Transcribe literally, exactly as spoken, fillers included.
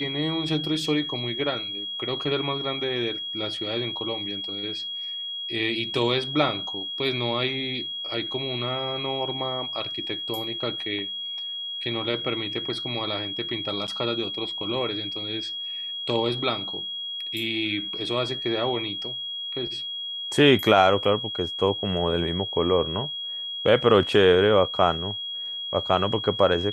tiene un centro histórico muy grande, creo que es el más grande de las ciudades en Colombia, entonces, eh, y todo es blanco, pues no hay, hay como una norma arquitectónica que, que no le permite pues como a la gente pintar las casas de otros colores, entonces todo es blanco y eso hace que sea bonito, pues Sí, claro, claro, porque es todo como del mismo color, ¿no? Ve, pero chévere, bacano. Bacano porque parece